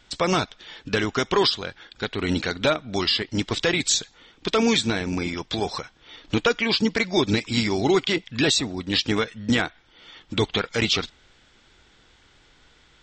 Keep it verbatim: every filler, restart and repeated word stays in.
экспонат, далекое прошлое, которое никогда больше не повторится. Потому и знаем мы ее плохо. Но так ли уж непригодны ее уроки для сегодняшнего дня? Доктор Ричард